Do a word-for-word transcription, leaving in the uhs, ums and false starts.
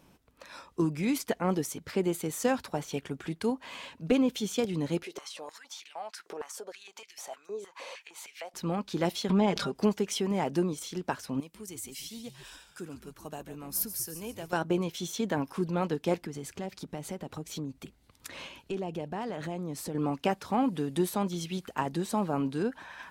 Auguste, un de ses prédécesseurs trois siècles plus tôt, bénéficiait d'une réputation rutilante pour la sobriété de sa mise et ses vêtements qu'il affirmait être confectionnés à domicile par son épouse et ses filles, que l'on peut probablement soupçonner d'avoir bénéficié d'un coup de main de quelques esclaves qui passaient à proximité. Élagabal règne seulement quatre ans, de deux cent dix-huit à deux cent vingt-deux,